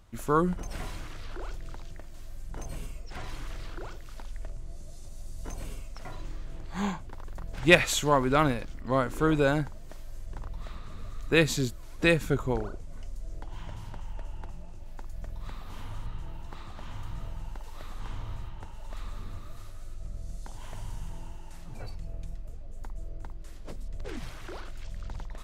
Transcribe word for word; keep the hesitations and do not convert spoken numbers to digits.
You through? Yes, right, we've done it. Right, through there. This is difficult.